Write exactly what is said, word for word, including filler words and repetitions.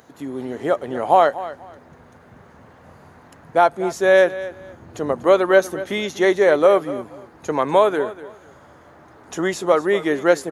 with you in your, in your heart. That being said, to my brother, rest in peace. J J, I love you. To my mother, Teresa Rodriguez, rest in peace.